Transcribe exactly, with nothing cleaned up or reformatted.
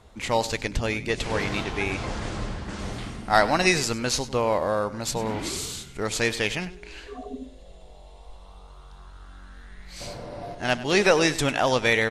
control stick until you get to where you need to be. Alright, one of these is a missile door or missile or save station. And I believe that leads to an elevator.